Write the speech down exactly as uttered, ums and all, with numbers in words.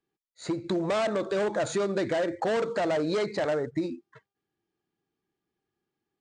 Si tu mano te es ocasión de caer, córtala y échala de ti.